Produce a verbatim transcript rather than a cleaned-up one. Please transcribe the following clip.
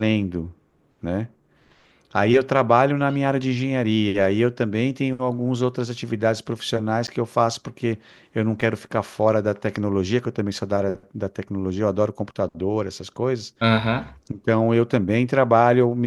lendo, né? Aí eu trabalho na minha área de engenharia, aí eu também tenho algumas outras atividades profissionais que eu faço porque eu não quero ficar fora da tecnologia, que eu também sou da área da tecnologia, eu adoro computador, essas coisas. Aham. Então eu também trabalho,